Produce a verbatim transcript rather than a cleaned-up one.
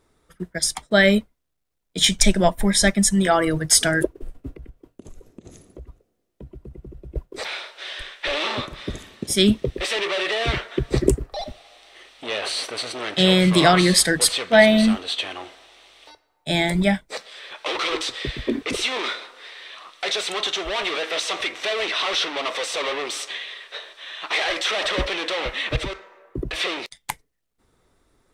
If we press play, it should take about four seconds and the audio would start. See? Is anybody there? Yes, this is Nigel. And the audio starts playing. And yeah. Oh good, it's you. I just wanted to warn you that there's something very harsh in one of our solar rooms. I, I tried to open the door. It was a thing.